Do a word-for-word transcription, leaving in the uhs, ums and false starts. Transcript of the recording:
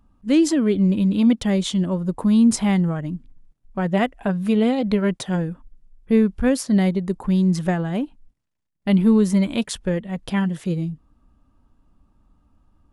These are written in imitation of the Queen's handwriting by that of Villers de Rétaux, who personated the Queen's valet and who was an expert at counterfeiting.